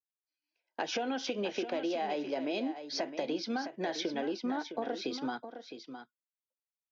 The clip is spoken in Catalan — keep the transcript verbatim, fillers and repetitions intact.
Això no significaria aïllament, sectarisme, nacionalisme o racisme.